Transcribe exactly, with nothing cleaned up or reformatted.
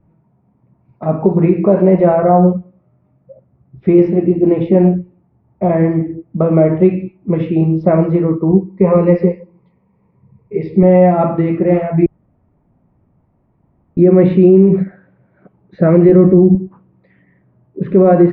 आपको ब्रीफ करने जा रहा हूँ face recognition and biometric machine seven zero two के हवाले से। इसमें आप देख रहे हैं अभी ये मशीन सेवन ज़ीरो टू, उसके बाद इस